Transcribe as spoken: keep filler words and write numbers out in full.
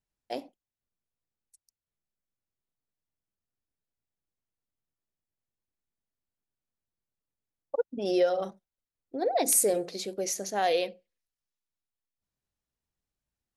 Ok? Oddio, non è semplice questa, sai?